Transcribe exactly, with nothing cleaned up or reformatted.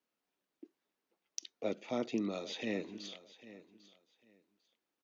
But Fatima's hands